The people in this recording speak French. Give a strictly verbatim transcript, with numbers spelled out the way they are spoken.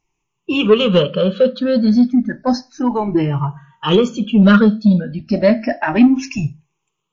Yves Lévesque a effectué des études postsecondaires à l'Institut maritime du Québec à Rimouski.